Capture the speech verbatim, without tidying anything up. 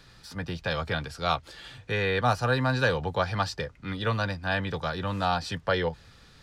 進めていきたいわけなんですが、えー、まあサラリーマン時代を僕は経まして、うん、いろんなね悩みとかいろんな失敗を